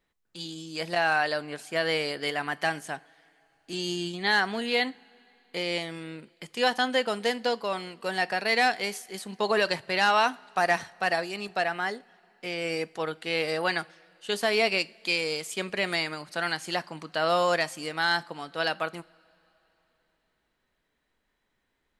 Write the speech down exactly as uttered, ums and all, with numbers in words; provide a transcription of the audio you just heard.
y es la, la Universidad de, de La Matanza. Y nada, muy bien. Em, estoy bastante contento con, con la carrera. Es, es un poco lo que esperaba, para, para bien y para mal, eh, porque bueno, yo sabía que, que siempre me, me gustaron así las computadoras y demás, como toda la parte